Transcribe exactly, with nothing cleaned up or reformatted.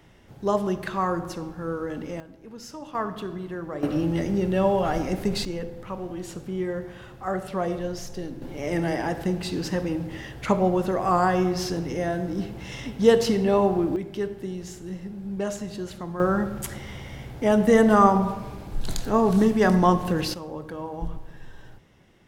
lovely cards from her, and, and it was so hard to read her writing. You know, I, I think she had probably severe arthritis, and, and I, I think she was having trouble with her eyes, and, and yet, you know, we would get these messages from her. And then, um, oh, maybe a month or so ago,